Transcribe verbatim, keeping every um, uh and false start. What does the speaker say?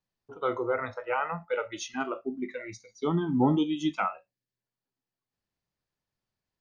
dal governo italiano per avvicinare la pubblica amministrazione al mondo digitale.